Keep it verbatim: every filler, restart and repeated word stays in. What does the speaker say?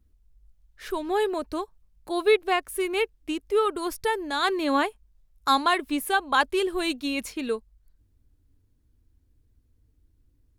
সময়মতো কোভিড ভ্যাকসিনের দ্বিতীয় ডোজটা না নেওয়ায় আমার ভিসা বাতিল হয়ে গিয়েছিল।